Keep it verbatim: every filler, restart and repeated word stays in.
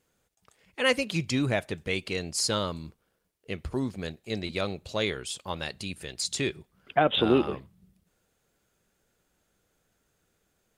And I think you do have to bake in some improvement in the young players on that defense too. Absolutely. Um,